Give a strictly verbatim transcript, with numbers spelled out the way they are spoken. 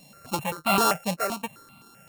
पहला